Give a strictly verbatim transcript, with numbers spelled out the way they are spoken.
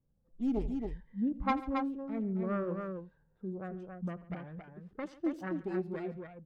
Eat it, eat it. Me personally, I love to watch mukbangs, especially on Dave's Web.